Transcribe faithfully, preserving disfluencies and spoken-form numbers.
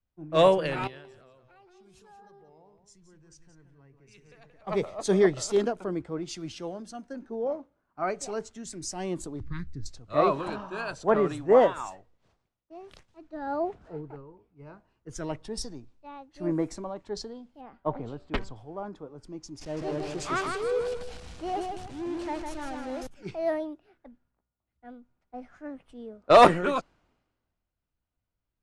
Oh, and yes. Should we show the ball? See where this kind of like is. Okay, so here, you stand up for me, Cody. Should we show him something cool? All right, so let's do some science that we practiced, okay? Oh, look at this, What Cody. is this? Wow. This a dough. Oh, dough, yeah. It's electricity. Dad, Should we make some electricity? Yeah. Okay, let's do it. So hold on to it. Let's make some static electricity. This, you touch on this, and um, I hurt you. Oh,